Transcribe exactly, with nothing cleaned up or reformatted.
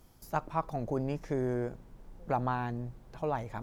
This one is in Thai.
สักพักของคุณนี่คือประมาณเท่าไหร่ครับ